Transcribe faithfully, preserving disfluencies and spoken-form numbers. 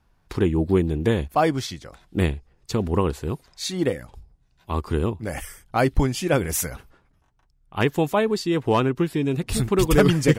요구했는데 파이브 씨죠. 네. 제가 뭐라 그랬어요? C래요. 아, 그래요? 네. 아이폰 C라 그랬어요. 아이폰 파이브 씨의 보안을 풀 수 있는 해킹 프로그램을